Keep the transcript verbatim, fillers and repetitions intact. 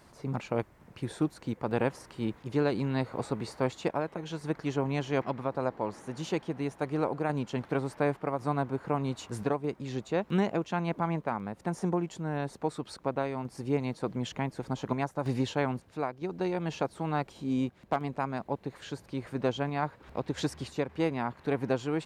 marszałek Piłsudski, Paderewski i wiele innych osobistości, ale także zwykli żołnierze i obywatele polscy. Dzisiaj, kiedy jest tak wiele ograniczeń, które zostały wprowadzone, by chronić zdrowie i życie, my, Ełczanie, pamiętamy. W ten symboliczny sposób, składając wieniec od mieszkańców naszego miasta, wywieszając flagi, oddajemy szacunek i pamiętamy o tych wszystkich wydarzeniach, o tych wszystkich cierpieniach, które wydarzyły się.